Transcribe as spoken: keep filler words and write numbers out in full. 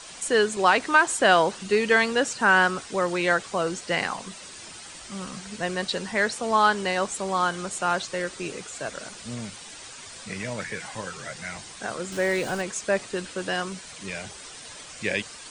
businesses like myself do during this time where we are closed down? Mm. They mentioned hair salon, nail salon, massage therapy, et cetera. Mm. Yeah, y'all are hit hard right now. That was very unexpected for them. Yeah. Yeah.